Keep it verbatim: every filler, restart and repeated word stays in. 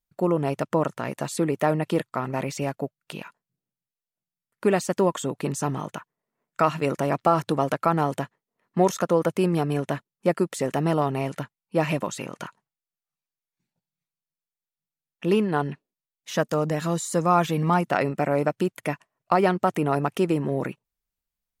kuluneita portaita, syli täynnä kirkkaanvärisiä kukkia. Kylässä tuoksuukin samalta, kahvilta ja paahtuvalta kanalta, murskatulta timjamilta ja kypsiltä meloneilta ja hevosilta. Linnan, Château de Rossevaugin maita ympäröivä pitkä, ajan patinoima kivimuuri